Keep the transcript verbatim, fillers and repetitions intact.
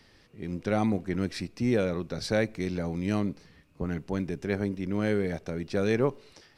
un tramo que no existía de Ruta seis, que es la unión con el puente trescientos veintinueve hasta Vichadero,